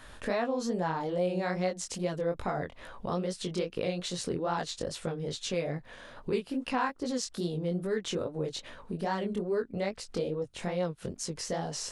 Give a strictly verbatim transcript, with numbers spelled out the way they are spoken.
Traddles and I, laying our heads together apart, while Mister Dick anxiously watched us from his chair, we concocted a scheme in virtue of which we got him to work next day with triumphant success.